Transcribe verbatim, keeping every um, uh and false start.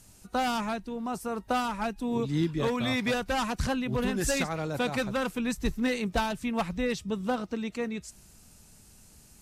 طاحت ومصر طاحت وليبيا, وليبيا طاحت. خلي برهان السيد فك الظرف الاستثنائي نتاع ألفين وأحد عشر بالضغط اللي كان يتص...